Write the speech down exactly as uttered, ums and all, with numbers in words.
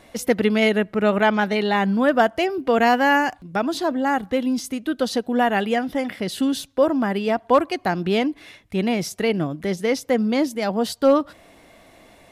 Este primer programa de la nueva temporada vamos a hablar del Instituto Secular Alianza en Jesús por María, porque también tiene estreno. Desde este mes de agosto